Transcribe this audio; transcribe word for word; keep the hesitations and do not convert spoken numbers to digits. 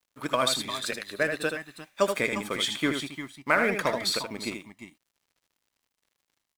with I S M E's Executive Editor, Healthcare Info Security, Marion Culbertson McGee.